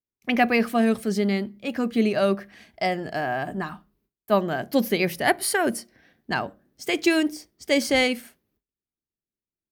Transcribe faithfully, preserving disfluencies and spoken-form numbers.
Ik heb er in ieder geval heel erg veel zin in. Ik hoop jullie ook. En uh, nou, dan uh, tot de eerste episode. Nou, stay tuned, stay safe.